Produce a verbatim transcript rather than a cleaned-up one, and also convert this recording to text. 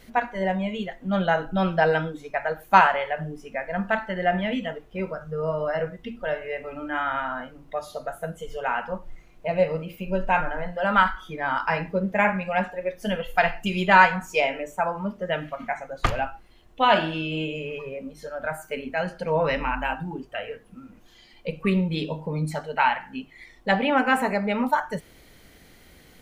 parte della mia vita, non, la, non dalla musica, dal fare la musica, gran parte della mia vita, perché io quando ero più piccola vivevo in, una, in un posto abbastanza isolato e avevo difficoltà, non avendo la macchina, a incontrarmi con altre persone per fare attività insieme, stavo molto tempo a casa da sola. Poi mi sono trasferita altrove, ma da adulta, io, e quindi ho cominciato tardi. La prima cosa che abbiamo fatto è